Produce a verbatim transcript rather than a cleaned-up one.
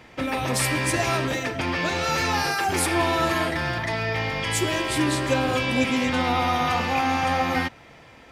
Lost, but tell me who has won? Trenches dug within our